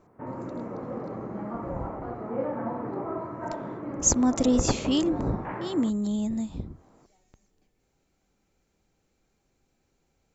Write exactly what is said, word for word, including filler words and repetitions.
смотреть фильм именины